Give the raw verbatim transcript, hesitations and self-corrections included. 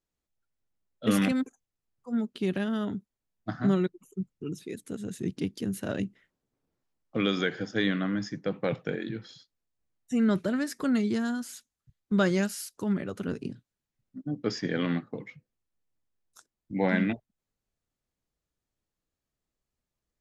Es um, que como quiera, ajá. No le gustan las fiestas, así que quién sabe. O les dejas ahí una mesita aparte de ellos. Si no, tal vez con ellas vayas a comer otro día. Pues sí, a lo mejor. Bueno.